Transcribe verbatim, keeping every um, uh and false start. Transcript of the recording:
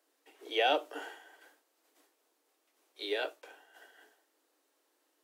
Yep. Yep.